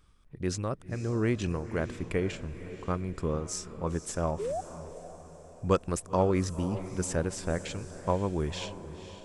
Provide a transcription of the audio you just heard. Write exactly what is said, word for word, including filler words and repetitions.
It is not an original gratification coming to us of itself, but must always be the satisfaction of a wish.